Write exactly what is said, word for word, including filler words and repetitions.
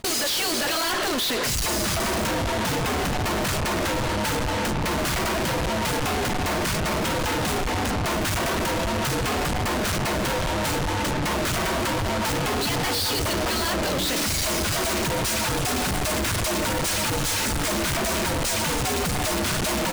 Чудо-колотушек. Я тащу колотушек.